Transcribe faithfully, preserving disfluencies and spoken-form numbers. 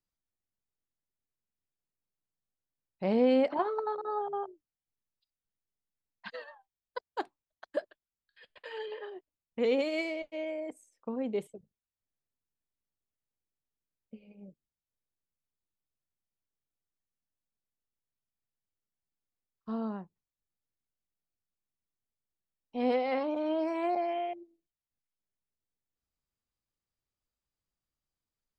ええ、ああ。ええ、すごいです。ええ、はい。ええ、